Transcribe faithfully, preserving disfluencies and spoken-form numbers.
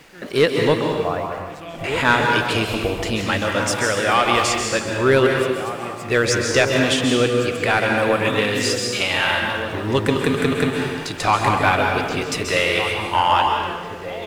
It looked like they have a capable team. I know that's fairly obvious, but really, there's a definition to it. You've got to know what it is, and looking, looking, looking to talking about it with you today on